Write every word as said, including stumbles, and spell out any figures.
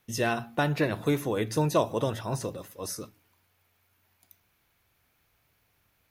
期间，班镇恢复为宗教活动场所的佛寺。